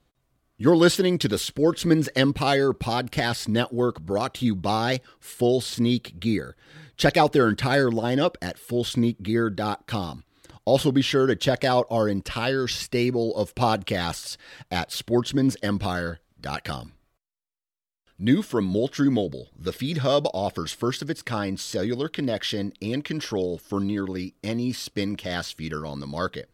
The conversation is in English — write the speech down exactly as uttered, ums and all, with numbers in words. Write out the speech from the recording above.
You're listening to the Sportsman's Empire Podcast Network, brought to you by Full Sneak Gear. Check out their entire lineup at full sneak gear dot com. Also be sure to check out our entire stable of podcasts at sportsmans empire dot com. New from Moultrie Mobile, the Feed Hub offers first-of-its-kind cellular connection and control for nearly any spin cast feeder on the market.